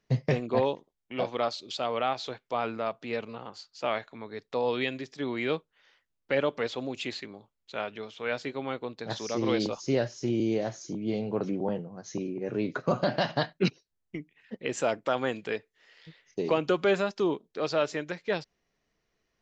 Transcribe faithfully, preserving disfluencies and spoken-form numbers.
Tengo los brazos, o sea, brazo, espalda, piernas, ¿sabes? Como que todo bien distribuido, pero peso muchísimo. O sea, yo soy así como de contextura Así, gruesa. sí, así, así bien gordibueno, así rico. Exactamente. Sí. ¿Cuánto pesas tú? O sea, ¿sientes que has